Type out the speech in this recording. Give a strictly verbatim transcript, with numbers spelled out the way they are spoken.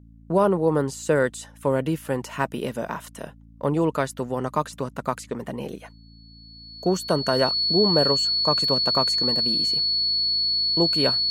One Woman's Search for a Different Happy Ever After on julkaistu vuonna kaksituhattakaksikymmentäneljä. Kustantaja Gummerus kaksituhattakaksikymmentäviisi. Lukija